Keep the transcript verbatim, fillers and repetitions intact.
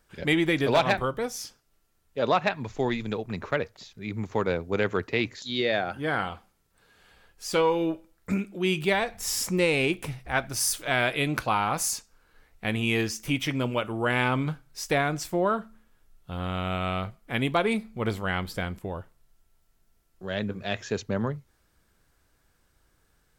Yeah. Maybe they did that on happened. purpose. Yeah, a lot happened before even the opening credits, even before the whatever it takes. Yeah. Yeah. So we get Snake at the uh, in class, and he is teaching them what RAM stands for. Uh, anybody? What does RAM stand for? Random access memory.